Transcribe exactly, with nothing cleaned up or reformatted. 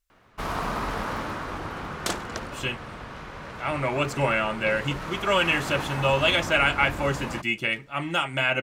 Shit. I don't know what's going on there. He, we throw an interception, though. Like I said, I, I forced it to D K. I'm not mad